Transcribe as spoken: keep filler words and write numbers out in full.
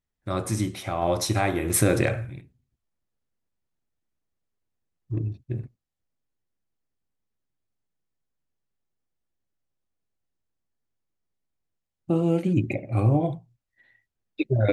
然后自己调其他颜色这样。嗯嗯颗粒感哦，